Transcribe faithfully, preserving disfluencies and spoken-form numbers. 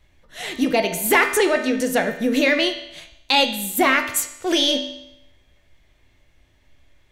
You get exactly what you deserve, you hear me? Exactly.